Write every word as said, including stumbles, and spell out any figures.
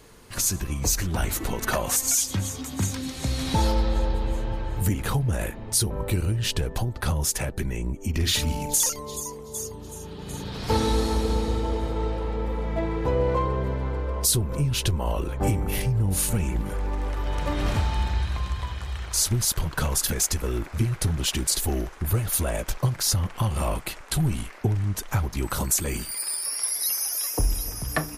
sechsunddreissig Live-Podcasts. Willkommen zum grössten Podcast-Happening in der Schweiz. Zum ersten Mal im Kino Frame. Swiss Podcast Festival wird unterstützt von RefLab, A X A Arag, T U I und Audiokanzlei.